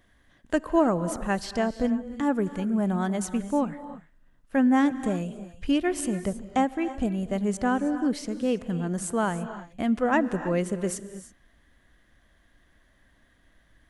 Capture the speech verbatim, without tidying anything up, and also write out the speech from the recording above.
The quarrel was patched up and everything went on as before. From that day, Peter saved up every penny that his daughter Lucia gave him on the sly and bribed the boys of his